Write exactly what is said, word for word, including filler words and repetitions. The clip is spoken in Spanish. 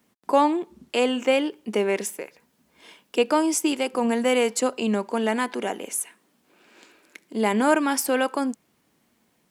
con el del deber ser, que coincide con el derecho y no con la naturaleza. La norma solo contiene